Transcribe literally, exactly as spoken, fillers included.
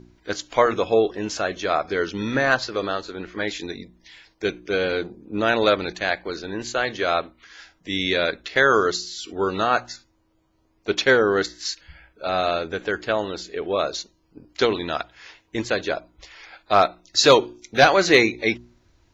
That's part of the whole inside job. There's massive amounts of information that, you, that the nine eleven attack was an inside job. The uh, terrorists were not the terrorists uh, that they're telling us it was. Totally not. Inside job. Uh, so that was a, a